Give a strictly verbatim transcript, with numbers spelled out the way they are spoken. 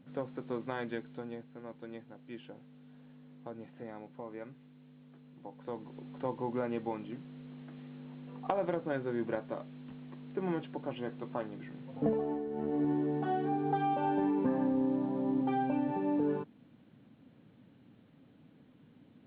Kto chce, to znajdzie, kto nie chce, no to niech napisze. Od nie chce, ja mu powiem. Bo kto, kto Google nie błądzi. Ale wracając do vibrata. W tym momencie pokażę, jak to fajnie brzmi.